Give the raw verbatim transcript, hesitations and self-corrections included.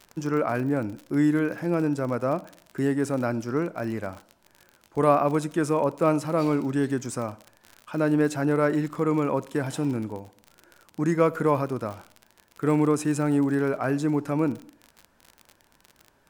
줄을 알면 의를 행하는 자마다 그에게서 난 줄을 알리라. 보라, 아버지께서 어떠한 사랑을 우리에게 주사 하나님의 자녀라 일컬음을 얻게 하셨는고. 우리가 그러하도다. 그러므로 세상이 우리를 알지 못함은